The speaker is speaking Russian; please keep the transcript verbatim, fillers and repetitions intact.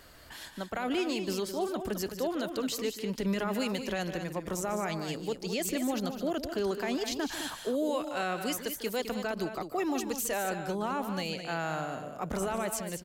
Направление, безусловно, продиктовано в том числе какими-то мировыми трендами в образовании. Вот если можно коротко и лаконично о выставке в этом году, какой может быть главный образовательный